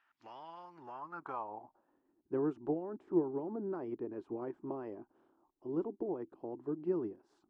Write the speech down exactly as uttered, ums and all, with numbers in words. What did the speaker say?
Long, long ago, there was born to a Roman knight and his wife Maia a little boy called Virgilius.